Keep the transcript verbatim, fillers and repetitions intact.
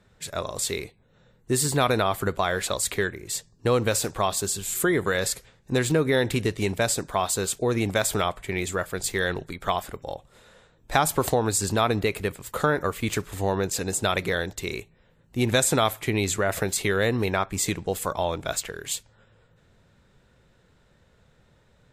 L L C. This is not an offer to buy or sell securities. No investment process is free of risk, and there's no guarantee that the investment process or the investment opportunities referenced herein will be profitable. Past performance is not indicative of current or future performance and is not a guarantee. The investment opportunities referenced herein may not be suitable for all investors.